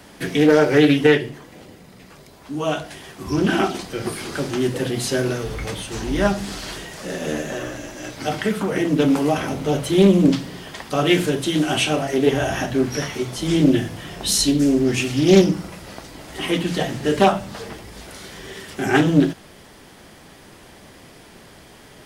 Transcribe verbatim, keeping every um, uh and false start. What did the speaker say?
إلى غير ذلك. وهنا في قضية الرسالة والرسولية أقف عند ملاحظات طريفة أشار إليها أحد الباحثين السيميولوجيين، حيث تحدث عن